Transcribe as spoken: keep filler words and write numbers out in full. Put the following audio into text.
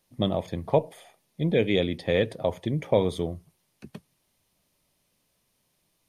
Man auf den Kopf, in der Realität auf den Torso.